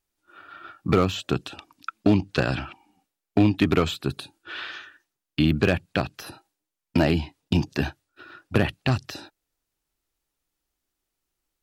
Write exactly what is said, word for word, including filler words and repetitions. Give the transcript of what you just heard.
Bröstet. Ont där. Ont i bröstet. I brärtat. Nej, inte. Brärtat.